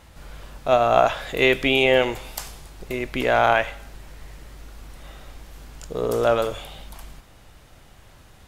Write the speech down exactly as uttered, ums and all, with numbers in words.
uh, A P M A P I level.